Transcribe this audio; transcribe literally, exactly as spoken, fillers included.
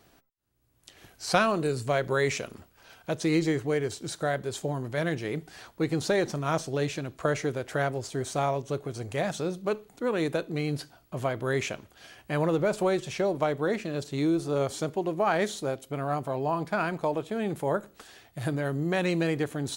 Sound is vibration. That's the easiest way to describe this form of energy. We can say it's an oscillation of pressure that travels through solids, liquids, and gases, but really that means a vibration. And one of the best ways to show vibration is to use a simple device that's been around for a long time called a tuning fork. And there are many, many different